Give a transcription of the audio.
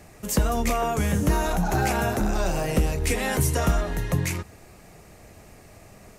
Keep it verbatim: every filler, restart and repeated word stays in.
Tomorrow and I, I can't stop.